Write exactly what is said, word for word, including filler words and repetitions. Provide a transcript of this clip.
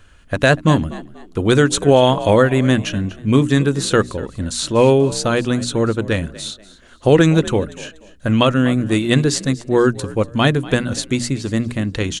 At that moment, the withered squaw, already mentioned, moved into the circle in a slow, sidling sort of a dance, holding the torch and muttering the indistinct words of what might have been a species of incantation.